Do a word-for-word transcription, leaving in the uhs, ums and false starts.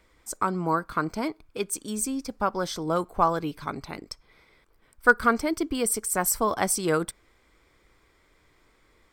on more content, it's easy to publish low-quality content. For content to be a successful S E O